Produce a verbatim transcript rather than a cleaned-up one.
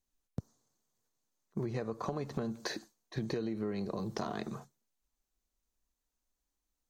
We have a commitment to delivering on time.